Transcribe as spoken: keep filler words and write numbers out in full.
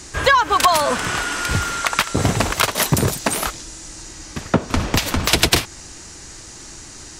Unstoppable!